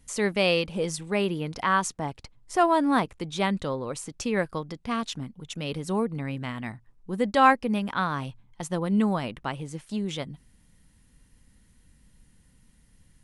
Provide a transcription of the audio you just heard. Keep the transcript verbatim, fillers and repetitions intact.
surveyed his radiant aspect, so unlike the gentle or satirical detachment which made his ordinary manner, with a darkening eye, as though annoyed by his effusion.